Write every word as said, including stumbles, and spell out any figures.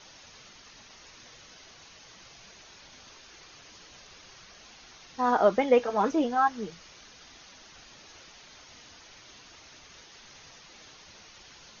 À, ở bên đấy có món gì ngon nhỉ?